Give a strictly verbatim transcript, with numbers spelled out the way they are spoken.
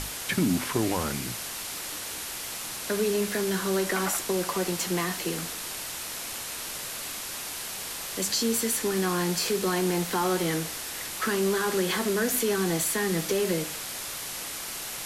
two for one. A reading from the Holy Gospel according to Matthew. As Jesus went on, two blind men followed him, crying loudly, "Have mercy on us, Son of David."